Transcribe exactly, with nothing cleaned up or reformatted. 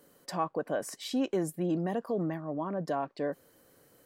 talk with us. She is the medical marijuana doctor